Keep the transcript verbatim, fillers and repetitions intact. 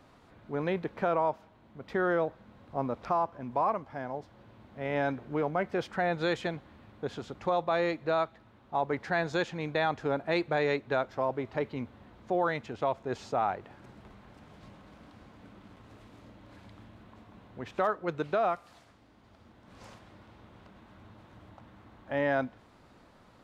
We'll need to cut off material on the top and bottom panels, and we'll make this transition. This is a twelve by eight duct. I'll be transitioning down to an eight by eight duct, so I'll be taking four inches off this side. We start with the duct, and